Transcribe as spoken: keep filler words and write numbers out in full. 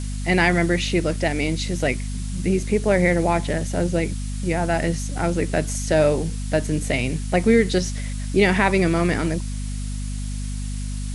And I remember she looked at me and she was like, these people are here to watch us. I was like, yeah, that is, I was like, that's so, that's insane. Like we were just, you know, having a moment on the